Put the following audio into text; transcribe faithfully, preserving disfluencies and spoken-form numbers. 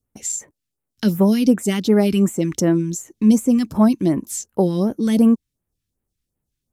Avoid exaggerating symptoms, missing appointments, or letting